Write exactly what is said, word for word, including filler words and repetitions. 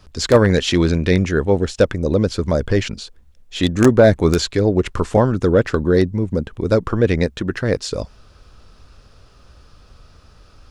Discovering that she was in danger of overstepping the limits of my patience, she drew back with a skill which performed the retrograde movement without permitting it to betray itself.